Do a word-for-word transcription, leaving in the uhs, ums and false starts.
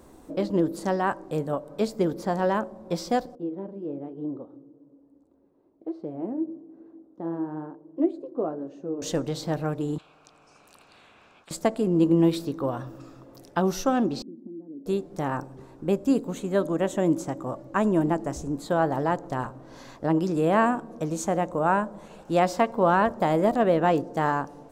ez neutzala edo ez deutzadala ezer igarri eragingo. Ez, eh? Eta noiztikoa duzu zeure zer hori? Ez dakit nik noiztikoa. Auzoan bizitzen da beti eta beti ikusi dut gurasoentzako haino nata zintzoa dala eta langilea, elizarakoa, iasakoa eta ederra bebai eta